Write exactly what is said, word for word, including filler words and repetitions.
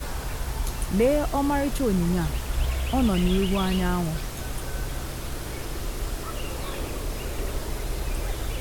Lee ọmarịcha onyinye a, ọ nọ n'ihu anyanwụ.